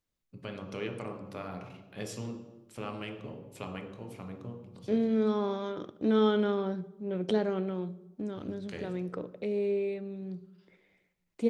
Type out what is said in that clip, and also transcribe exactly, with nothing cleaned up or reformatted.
Bueno, te voy a preguntar, ¿es un flamenco, flamenco, flamenco? No sé. No, no, no, no, claro, no, no, no es Ok. un flamenco. Em,